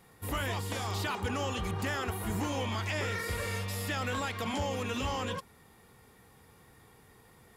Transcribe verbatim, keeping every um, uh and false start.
Friends, chopping all of you down if you ruin my ends. Sounding like I'm mowing the lawn.